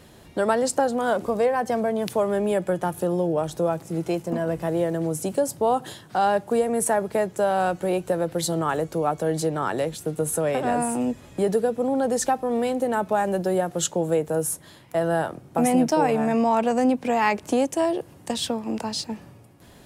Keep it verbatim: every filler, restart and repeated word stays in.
Normalisht tashmë coverat janë bërë një formë mirë për ta filluar ashtu aktivitetin edhe karrierën e muzikës, po uh, ku jemi sa i përket uh, projekteve personale tua, ato origjinale, kështu të Soelës. Um, Je duke punu në diçka për momentin apo ende do ja po shko vetës edhe pas një punë? Mendoj me marrë edhe një projekt tjetër, të shohim tash.